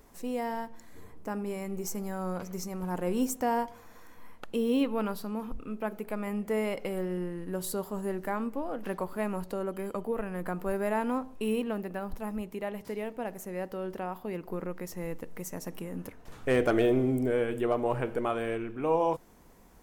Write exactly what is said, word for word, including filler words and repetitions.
también diseño, diseñamos la revista y bueno, somos prácticamente el, los ojos del campo, recogemos todo lo que ocurre en el campo de verano y lo intentamos transmitir al exterior para que se vea todo el trabajo y el curro que se, que se hace aquí dentro. Eh, también eh, llevamos el tema del blog.